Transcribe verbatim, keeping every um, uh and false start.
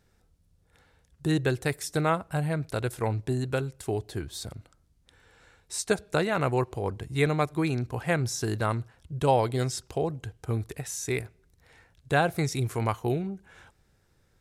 Bibeltexterna är hämtade från Bibel tvåtusen. Stötta gärna vår podd genom att gå in på hemsidan dagenspodd punkt se. Där finns information